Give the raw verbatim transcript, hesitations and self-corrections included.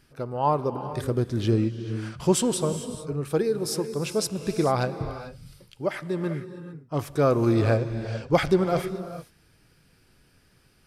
كمعارضة بالانتخابات الجاية، خصوصا انه الفريق اللي بالسلطة مش بس متكل على هاي، واحدة من افكاره هي هاي، واحدة من أف...